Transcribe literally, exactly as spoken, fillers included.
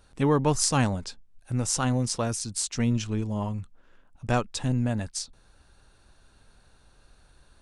They were both silent, and the silence lasted strangely long, about ten minutes.